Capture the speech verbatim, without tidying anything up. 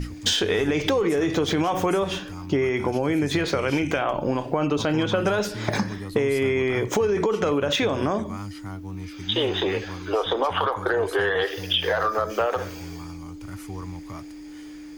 La historia de estos semáforos, que como bien decía se remita a unos cuantos años atrás, eh, fue de corta duración, ¿no? Sí, sí, los semáforos creo que llegaron a andar